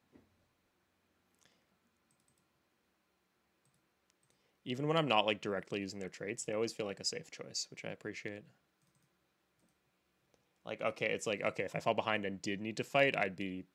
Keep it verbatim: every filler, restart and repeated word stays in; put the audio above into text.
Even when I'm not like directly using their traits, they always feel like a safe choice, which I appreciate. Like, okay, it's like, okay, if I fell behind and did need to fight, I'd be